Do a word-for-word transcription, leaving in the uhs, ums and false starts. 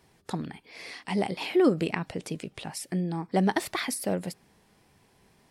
طمنة. هلأ الحلو بأبل تي في بلس إنه لما أفتح السيرفيس